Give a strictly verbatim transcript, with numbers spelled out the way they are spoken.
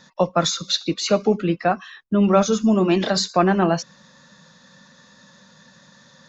o per subscripció pública, nombrosos monuments responen a les